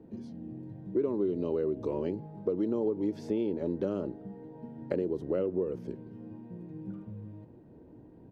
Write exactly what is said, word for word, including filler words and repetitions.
We don't really know where we're going, but we know what we've seen and done, and it was well worth it.